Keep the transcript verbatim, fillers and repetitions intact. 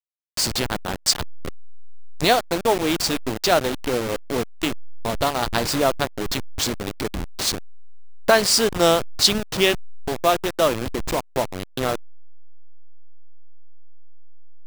时间还蛮长的。你要能够维持股价的一个稳定哦，当然还是要看国际股市的一个走势。但是呢，今天我发现到有一个状况，一定要